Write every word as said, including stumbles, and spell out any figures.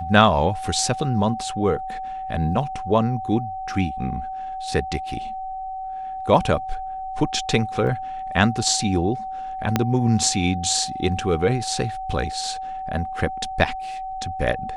"Now for seven months' work, and not one good dream," said Dickie. Got up, put Tinkler and the seal and the moon seeds into a very safe place, and crept back to bed.